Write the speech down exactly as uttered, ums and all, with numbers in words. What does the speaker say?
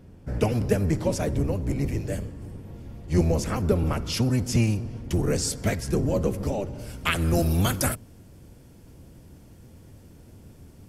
Dump them because I do not believe in them. You must have the maturity to respect the word of God, and no matter